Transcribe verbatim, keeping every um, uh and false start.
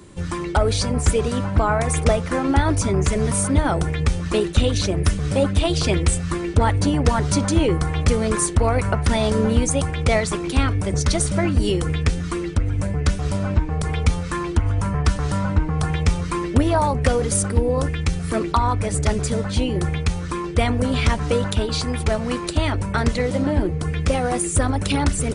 Ocean city, forest, lake, or mountains in the snow. Vacations, vacations. What do you want to do? Doing sport or playing music? There's a camp that's just for you. We all go to school from August until June. Then we have vacations when we camp under the moon. There are summer camps in